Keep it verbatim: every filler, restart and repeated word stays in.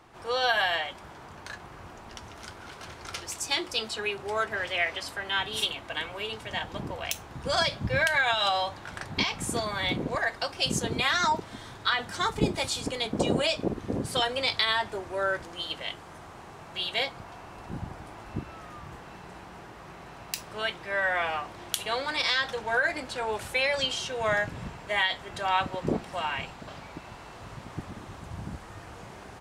Good. It was tempting to reward her there just for not eating it, but I'm waiting for that look away. Good girl. Excellent work. Okay, so now I'm confident that she's going to do it, so I'm going to add the word leave it. Leave it. Good girl. We don't want to add the word until we're fairly sure that the dog will comply.